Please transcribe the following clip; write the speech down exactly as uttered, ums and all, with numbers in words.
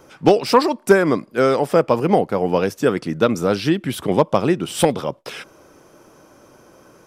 Bon, changeons de thème. Euh, enfin, pas vraiment, car on va rester avec les dames âgées, puisqu'on va parler de Sandra.